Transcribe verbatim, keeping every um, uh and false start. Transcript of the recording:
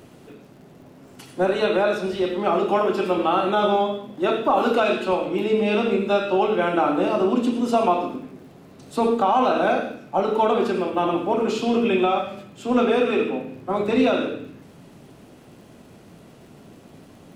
நிறைய வேலை செஞ்சு எப்பவுமே அழுக்கோடு வச்சுருந்தோம்னா என்ன ஆகும்? எப்போ அழுக்காயிருச்சோ இனிமேலும் இந்த தோல் வேண்டான்னு அதை உரிச்சு புதுசாக மாற்றுது. ஸோ காலை அழுக்கோடு வச்சுருந்தோம்னா நம்ம போட்டுக்க ஷூ இருக்கு இல்லைங்களா, ஷூவில் வேர்வை இருக்கும், நமக்கு தெரியாது.